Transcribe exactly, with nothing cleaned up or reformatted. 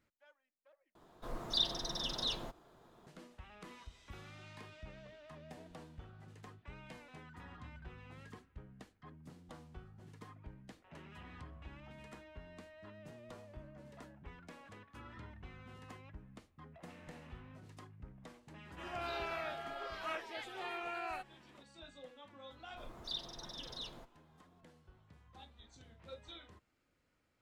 Number eleven. Thank you to Platoon.